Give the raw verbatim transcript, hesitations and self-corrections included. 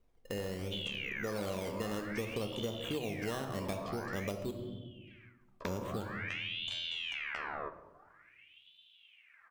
Euh, dans, la, dans, la, dans sur la couverture, on voit un bateau, un bateau, un fond.